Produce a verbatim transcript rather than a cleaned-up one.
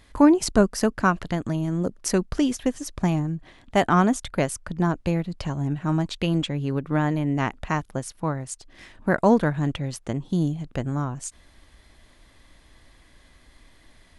Corny spoke so confidently and looked so pleased with his plan that honest Chris could not bear to tell him how much danger he would run in that pathless forest, where older hunters than he had been lost.